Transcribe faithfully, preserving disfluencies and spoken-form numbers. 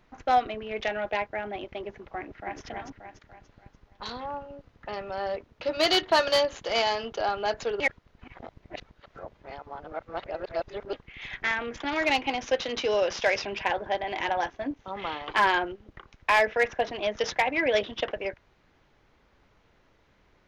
about maybe your general background that you think is important for us to know? For us, for us, for us, for us. Um, I'm a committed feminist, and um, that's sort of the... Um, so now we're going to kind of switch into stories from childhood and adolescence. Oh my. Um, our first question is, describe your relationship with your